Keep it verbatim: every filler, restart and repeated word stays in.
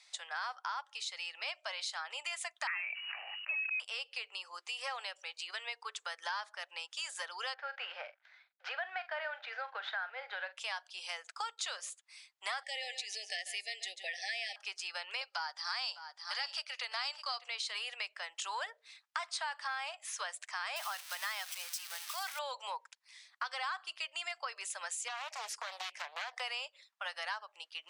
चुनाव आपके शरीर में परेशानी दे सकता है। एक किडनी होती है, उन्हें अपने जीवन में कुछ बदलाव करने की जरूरत होती है। जीवन में करें उन चीजों को शामिल जो रखें आपकी हेल्थ को चुस्त। ना करें उन चीजों का सेवन जो बढ़ाएं आपके जीवन में बाधाएं। रखें क्रिएटिनिन को अपने शरीर में कंट्रोल। अच्छा खाएं, स्वस्थ खाएं और बनाएं अपने जीवन को रोग मुक्त। अगर आपकी किडनी में कोई भी समस्या है तो उसको अनदेखा ना करें, और अगर आप अपनी किडनी